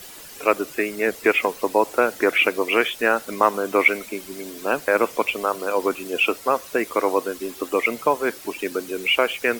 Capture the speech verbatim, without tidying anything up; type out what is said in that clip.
Tradycyjnie w pierwszą sobotę, pierwszego września, mamy dożynki gminne. Rozpoczynamy o godzinie szesnastej, korowodem wieńców dożynkowych, później będzie msza święta.